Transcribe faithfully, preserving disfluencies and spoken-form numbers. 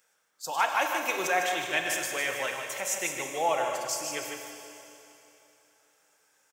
So I, I think it was actually Bendis' way of like testing the waters to see if